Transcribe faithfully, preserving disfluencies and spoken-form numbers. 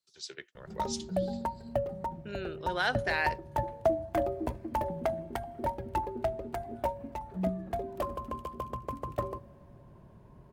Pacific Northwest. Mm, I love that.